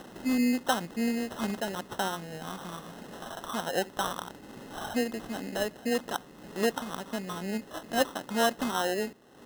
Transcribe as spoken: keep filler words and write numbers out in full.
ก่อนที่ฉันจะรับฟังนะคะหาโอกาสให้ดิฉันได้พูดกับลูกค้าคนนั้นและขอโทษเขา